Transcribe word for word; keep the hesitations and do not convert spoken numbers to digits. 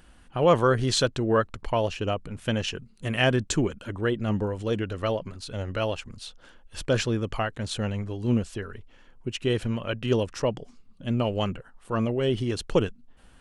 However, he set to work to polish it up and finish it, and added to it a great number of later developments and embellishments, especially the part concerning the lunar theory, which gave him a deal of trouble, and no wonder, for in the way he has put it,